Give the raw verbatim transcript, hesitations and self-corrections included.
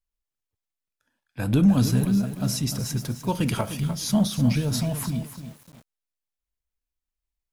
La demoiselle assiste à cette chorégraphie sans songer à s'enfuir.